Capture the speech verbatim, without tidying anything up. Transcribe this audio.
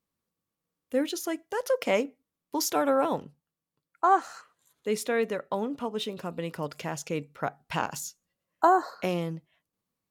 They were just like, that's okay. We'll start our own. Oh. They started their own publishing company called Cascade Press. Oh. And